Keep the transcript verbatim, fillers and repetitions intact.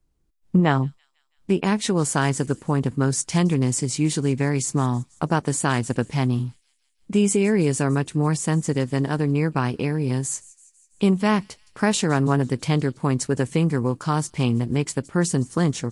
No. The actual size of the point of most tenderness is usually very small, about the size of a penny. These areas are much more sensitive than other nearby areas. In fact, pressure on one of the tender points with a finger will cause pain that makes the person flinch or